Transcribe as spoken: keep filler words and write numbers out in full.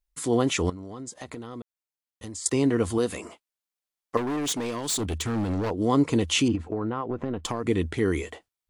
influential in one's economic and standard of living. Arrears may also determine what one can achieve or not within a targeted period.